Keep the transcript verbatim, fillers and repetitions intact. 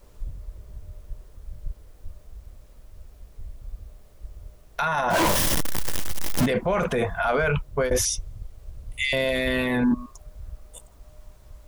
Ah, deporte. A ver, pues. en-